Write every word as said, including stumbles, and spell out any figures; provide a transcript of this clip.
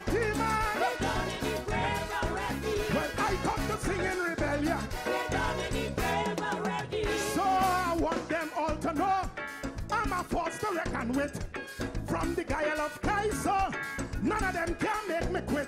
Demon. They don't need praise already. When I come to sing in rebellion. They don't need praise already. So I want them all to know I'm a force to reckon with. From the guile of Kaiser, none of them can make me quit.